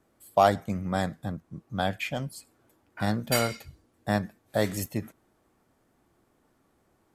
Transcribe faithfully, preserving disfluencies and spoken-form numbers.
Fighting men and merchants entered and exited.